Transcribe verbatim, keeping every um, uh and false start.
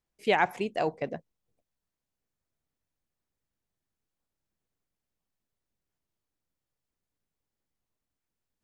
في عفريت او كده.